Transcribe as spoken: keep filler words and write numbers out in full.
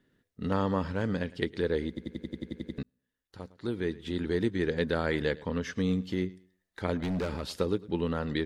Namahrem erkeklere tatlı ve cilveli bir eda ile konuşmayın ki, kalbinde hastalık bulunan bir